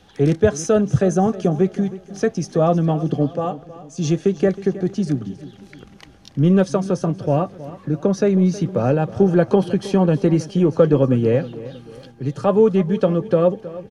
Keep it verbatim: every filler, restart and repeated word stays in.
Et les personnes présentes qui ont vécu cette histoire ne m'en voudront pas si j'ai fait quelques petits oublis. mille neuf cent soixante-trois, le conseil municipal approuve la construction d'un téléski au col de Romeyer. Les travaux débutent en octobre